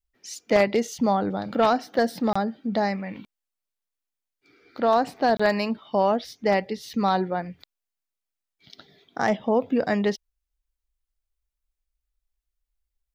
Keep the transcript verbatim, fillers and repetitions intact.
That is small one. Cross the small diamond. Cross the running horse. That is small one. I hope you understand.